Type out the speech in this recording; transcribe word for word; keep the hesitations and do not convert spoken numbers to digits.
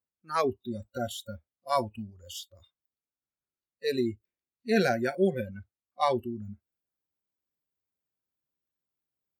nauttia tästä autuudesta. Eli elä ja olen autuuden